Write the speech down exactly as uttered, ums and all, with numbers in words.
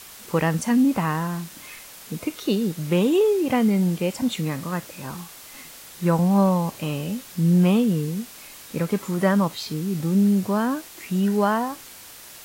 보람찹니다. 특히 매일이라는 게 참 중요한 것 같아요. 영어에 매일 이렇게 부담 없이 눈과 귀와